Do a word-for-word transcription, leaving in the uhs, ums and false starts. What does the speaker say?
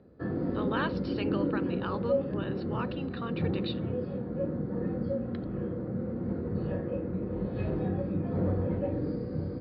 The last single from the album was Walking Contradiction.